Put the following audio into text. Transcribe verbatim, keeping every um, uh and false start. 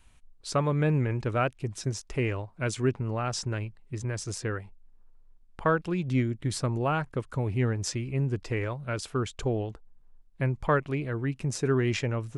Some amendment of Atkinson's tale, as written last night, is necessary, partly due to some lack of coherency in the tale as first told, and partly a reconsideration of the